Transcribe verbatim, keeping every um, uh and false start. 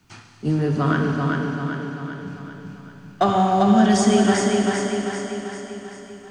You move on, move on, move on, move on, move on. Oh, what a save, a save, a save, a save.